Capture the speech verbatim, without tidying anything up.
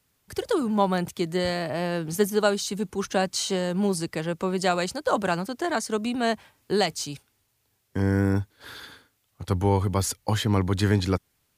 Który to był moment, kiedy e, zdecydowałeś się wypuszczać e, muzykę, że powiedziałeś, no dobra, no to teraz robimy, leci? Yy, to było chyba z osiem albo dziewięć lat